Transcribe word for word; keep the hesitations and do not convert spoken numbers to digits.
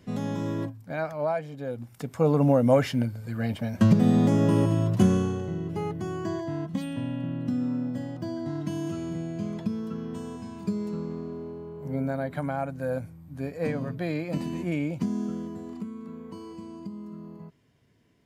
That allows you to, to put a little more emotion into the arrangement. And then I come out of the, the A over B into the E.